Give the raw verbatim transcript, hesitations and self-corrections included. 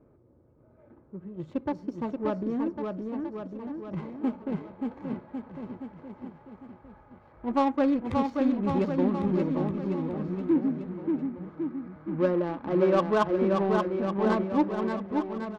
Je ne sais pas si ça se voit bien, ça se voit bien, ça se voit bien. On va envoyer le Chrissy lui dire bonjour. Voilà, allez, au revoir, allez, au revoir, on a beaucoup, on a beaucoup, on a